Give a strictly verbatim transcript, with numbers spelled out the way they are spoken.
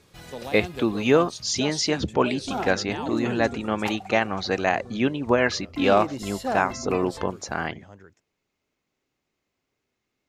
Estudió Ciencias Políticas y Estudios Latinoamericanos de la University of Newcastle upon Tyne.